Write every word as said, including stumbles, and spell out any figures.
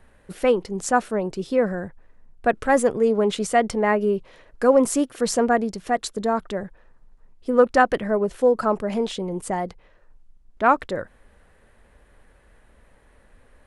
faint and suffering to hear her, but presently when she said to Maggie, "Go and seek for somebody to fetch the doctor," he looked up at her with full comprehension and said, "Doctor."